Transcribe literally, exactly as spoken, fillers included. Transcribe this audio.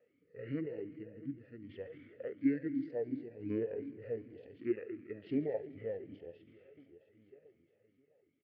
heller en befinder sig ikke det samme som at lære i her i eller en sommer her i